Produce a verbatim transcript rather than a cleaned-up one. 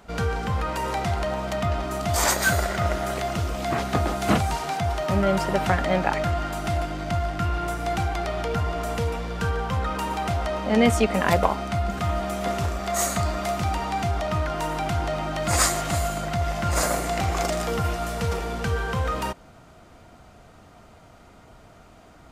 And then to the front and back. And this you can eyeball.